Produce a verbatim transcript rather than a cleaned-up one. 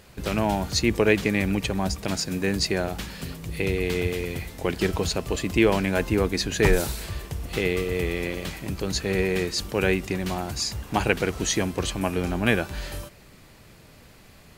No, sí, por ahí tiene mucha más trascendencia eh, cualquier cosa positiva o negativa que suceda. Eh, entonces por ahí tiene más, más repercusión, por llamarlo de una manera.